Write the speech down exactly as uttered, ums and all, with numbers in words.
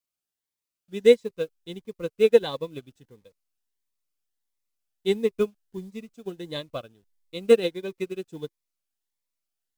വിദേശത്ത് എനിക്ക് പ്രത്യേക ലാഭം ലഭിച്ചിട്ടുണ്ട്. എന്നിട്ടും പുഞ്ചിരിച്ചുകൊണ്ട് ഞാൻ പറഞ്ഞു, എന്റെ രേഖകൾക്കെതിരെ ചുമ